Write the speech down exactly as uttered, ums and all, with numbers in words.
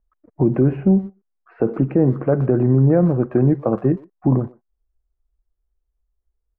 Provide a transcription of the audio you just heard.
Au-dessous s'appliquait une plaque d'aluminium retenue par des boulons.